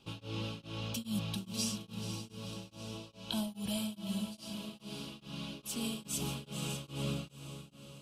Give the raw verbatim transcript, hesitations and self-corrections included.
Titus, Aurelius, Caesar.